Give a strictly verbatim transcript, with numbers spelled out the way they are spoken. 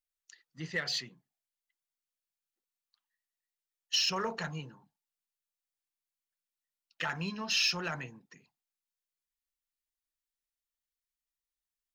Dice así: solo camino, camino solamente.